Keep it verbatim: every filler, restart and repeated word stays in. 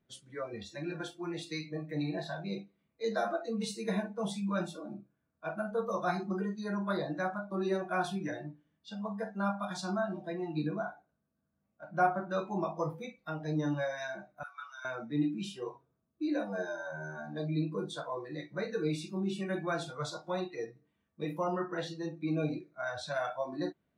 Briones. Naglabas po ng statement kanina, sabi, eh dapat imbestigahan tong si Guanzon. At ang totoo, kahit magretiro pa yan, dapat tuloy ang kaso yan sapagkat napakasama ng kanyang ginawa. At dapat daw po ma-forfeit ang kanyang uh, uh, mga benepisyo bilang uh, naglingkod sa COMELEC. By the way, si Commissioner Guanzon was appointed by former President Pinoy uh, sa COMELEC.